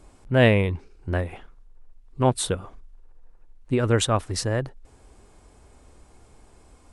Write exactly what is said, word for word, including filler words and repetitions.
Nay, nay, not so, the other softly said.